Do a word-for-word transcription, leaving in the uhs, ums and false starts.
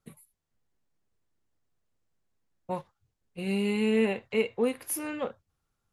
あ、えー、え、おいくつの、